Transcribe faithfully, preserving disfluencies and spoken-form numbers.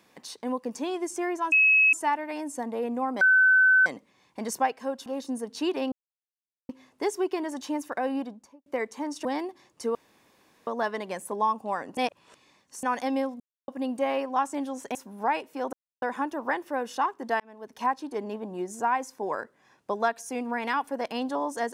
and will continue the series on Saturday and Sunday in Norman. And despite coach allegations of cheating, this weekend is a chance for O U to take their ten straight win to eleven against the Longhorns. On M L B opening day, Los Angeles right fielder Hunter Renfroe shocked the Diamond with a catch he didn't even use his eyes for. But luck soon ran out for the Angels as